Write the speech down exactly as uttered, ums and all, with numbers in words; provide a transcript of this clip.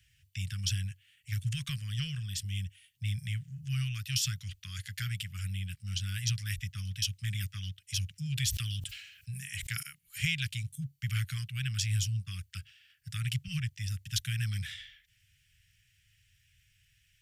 tämmöiseen ikään kuin vakavaan journalismiin, niin, niin voi olla, että jossain kohtaa ehkä kävikin vähän niin, että myös nämä isot lehtitalot, isot mediatalot, isot uutistalot, ehkä heilläkin kuppi vähän kaatui enemmän siihen suuntaan, että, että ainakin pohdittiin sitä, että pitäisikö enemmän